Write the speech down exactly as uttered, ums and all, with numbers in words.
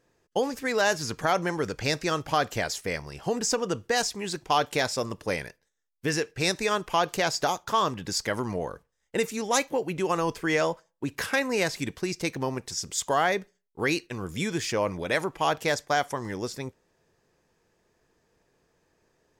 Only Three Lads is a proud member of the Pantheon podcast family, home to some of the best music podcasts on the planet. Visit pantheon podcast dot com to discover more. And if you like what we do on O three L, we kindly ask you to please take a moment to subscribe, rate, and review the show on whatever podcast platform you're listening.